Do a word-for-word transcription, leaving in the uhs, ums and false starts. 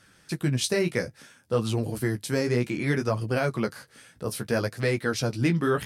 te kunnen steken. Dat is ongeveer twee weken eerder dan gebruikelijk. Dat vertellen kwekers uit Limburg